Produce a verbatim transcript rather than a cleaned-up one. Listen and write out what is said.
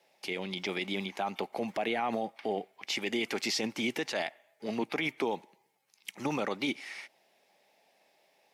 che ogni giovedì ogni tanto compariamo o ci vedete o ci sentite, c'è un nutrito numero di